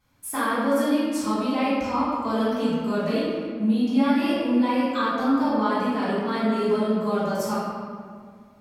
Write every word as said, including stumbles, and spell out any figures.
सार्वजनिक छविलाई थप कलङ्कित गर्दै मिडियाले उनलाई आतङ्कवादीका रूपमा लेबल गर्दछ।